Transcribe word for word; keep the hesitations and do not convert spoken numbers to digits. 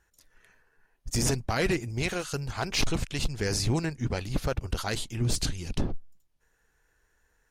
Sie sind beide in mehreren handschriftlichen Versionen überliefert und reich illustriert.